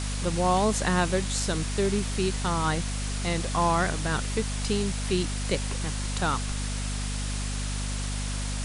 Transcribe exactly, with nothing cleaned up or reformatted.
The walls average some thirty feet high and are about fifteen feet thick at the top.